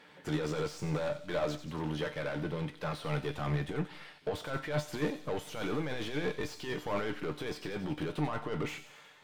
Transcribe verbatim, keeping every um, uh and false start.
yaz arasında birazcık durulacak herhalde döndükten sonra diye tahmin ediyorum. Oscar Piastri, Avustralyalı menajeri, eski Formula bir pilotu, eski Red Bull pilotu Mark Webber.